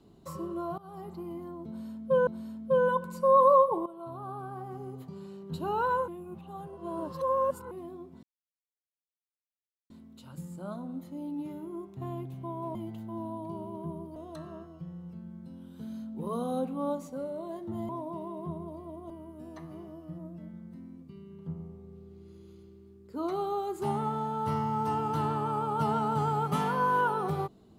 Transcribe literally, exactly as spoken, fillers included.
An ideal look to life, turning plunder real. Just something you paid for it for. What was I made for? 'Cause I